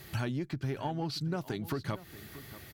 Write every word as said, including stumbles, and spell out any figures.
How you could pay almost nothing for cup.